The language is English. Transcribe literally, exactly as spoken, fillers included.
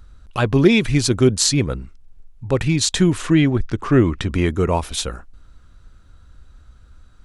I believe he's a good seaman, but he's too free with the crew to be a good officer.